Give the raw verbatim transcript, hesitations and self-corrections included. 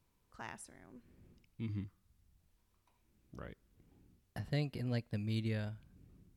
classroom. Mm-hmm. Right. I think in like the media,